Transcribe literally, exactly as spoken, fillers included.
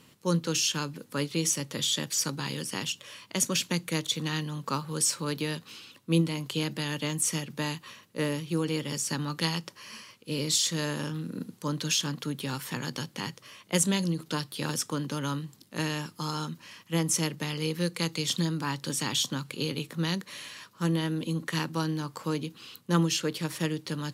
pontosabb vagy részletesebb szabályozást. Ezt most meg kell csinálnunk ahhoz, hogy mindenki ebben a rendszerbe jól érezze magát, és pontosan tudja a feladatát. Ez megnyugtatja, azt gondolom, a rendszerben lévőket, és nem változásnak élik meg, hanem inkább annak, hogy na most, hogyha felütöm a